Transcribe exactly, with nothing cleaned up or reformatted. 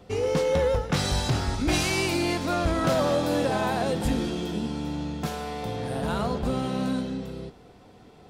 Me for all that I do, and I'll burn